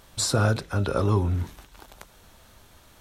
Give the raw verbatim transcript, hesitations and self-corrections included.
Sad and alone.